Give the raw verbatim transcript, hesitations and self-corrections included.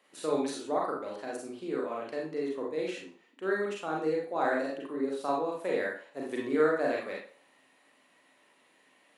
So Missus Rockerbelt has them here on a ten days probation, during which time they acquire that degree of savoir-faire and veneer of etiquette